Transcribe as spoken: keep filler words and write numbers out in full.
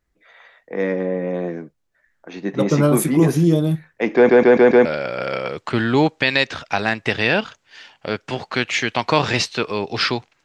É, a gente tem as Dependendo da ciclovias. ciclovia, né? Então, então, então, então, euh, que l'eau pénètre à l'intérieur euh, pour que tu, ton corps reste au, au chaud.